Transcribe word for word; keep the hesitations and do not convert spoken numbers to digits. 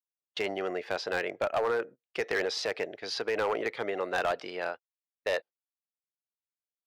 genuinely fascinating. But I want to get there in a second because, Sabina, I want you to come in on that idea that